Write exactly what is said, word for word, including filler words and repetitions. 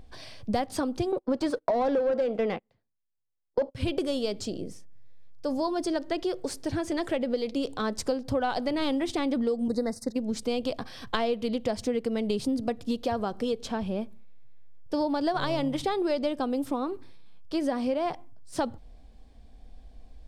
That's something which is all over the internet. वो fit गई है चीज़, तो वो मुझे लगता है कि उस तरह से ना क्रेडिबिलिटी आजकल थोड़ा, देन आई अंडरस्टैंड जब लोग मुझे मैसेज करके पूछते हैं कि I really trust your recommendations but ये क्या वाकई अच्छा है, तो वो मतलब I understand where they are coming from, कि जाहिर है सब